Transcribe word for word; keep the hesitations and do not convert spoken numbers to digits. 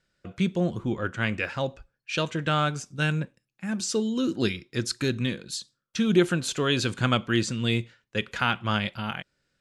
people who are trying to help shelter dogs, then absolutely it's good news. Two different stories have come up recently that caught my eye.